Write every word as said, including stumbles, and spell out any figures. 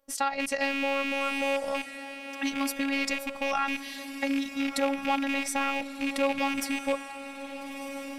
starting to earn more and more and more. And it must be really difficult, and, and you, you don't want to miss out. You don't want to, but